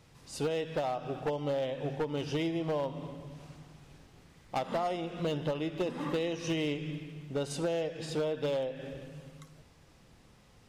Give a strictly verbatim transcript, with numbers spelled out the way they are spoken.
sveta u kome, u kome živimo, a taj mentalitet teži da sve svede